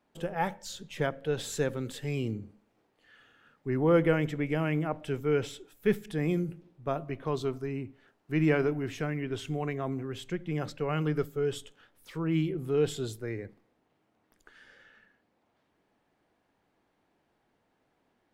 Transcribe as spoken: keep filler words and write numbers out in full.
to Acts chapter seventeen. We were going to be going up to verse fifteen, but because of the video that we've shown you this morning, I'm restricting us to only the first three verses there.